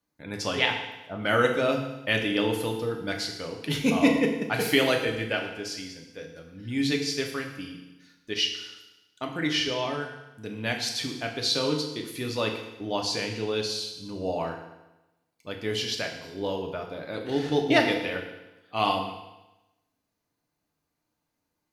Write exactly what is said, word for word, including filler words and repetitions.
And it's like yeah. America, add the yellow filter, Mexico. Um, I feel like they did that with this season. The, the music's different. The the sh- I'm pretty sure the next two episodes, it feels like Los Angeles noir. Like there's just that glow about that. We'll we'll, yeah. we'll get there. Um,